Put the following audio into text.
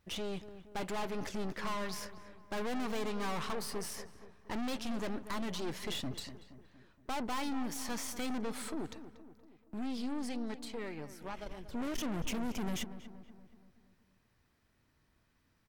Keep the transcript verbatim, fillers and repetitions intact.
by driving clean cars, by renovating our houses and making them energy efficient, by buying sustainable food, reusing materials rather than... Možemo učiniti naše